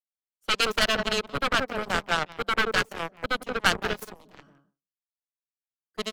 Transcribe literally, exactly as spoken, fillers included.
세겜 사람들이 포도밭으로 나가 포도를 따서 포도주를 만들었습니다. 그들이